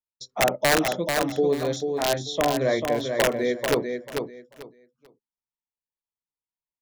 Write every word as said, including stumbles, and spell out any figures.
are also composers and songwriters for their group.